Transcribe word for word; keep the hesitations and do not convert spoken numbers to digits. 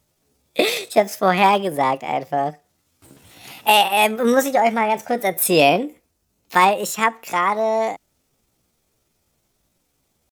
Ich habe es vorhergesagt einfach. Äh, äh, muss ich euch mal ganz kurz erzählen, weil ich habe gerade